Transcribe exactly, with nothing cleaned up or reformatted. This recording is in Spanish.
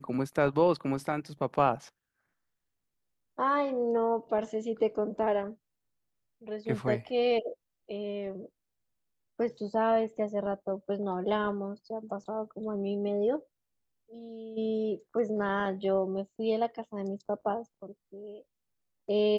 ¿Cómo estás vos? ¿Cómo están tus papás? Ay, no, parce, si te contara. ¿Qué Resulta fue? que, eh, pues tú sabes que hace rato pues no hablamos, ya han pasado como año y medio. Y pues nada, yo me fui de la casa de mis papás porque